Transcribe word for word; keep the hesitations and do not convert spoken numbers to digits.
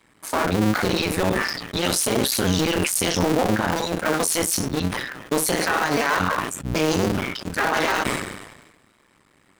forma incrível, e eu sempre sugiro que seja um bom caminho para você seguir, você trabalhar bem e trabalhar